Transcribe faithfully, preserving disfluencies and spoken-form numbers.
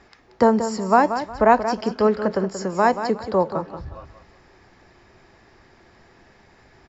танцевать практики только танцевать тик тока